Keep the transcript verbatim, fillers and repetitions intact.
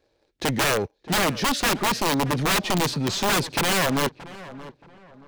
to go. You know, just like recently, we've been watching this in the Suez Canal, and